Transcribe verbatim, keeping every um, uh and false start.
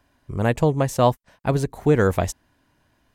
and I told myself I was a quitter if I